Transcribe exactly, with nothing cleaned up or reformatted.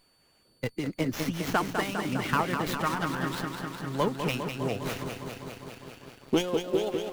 and, and see something? I mean, how did astronomers locate wolves? Well, well, well.